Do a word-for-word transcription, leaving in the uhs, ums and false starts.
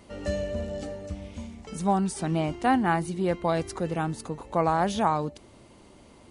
Zvon soneta naziv je poetsko-dramskog kolaža autora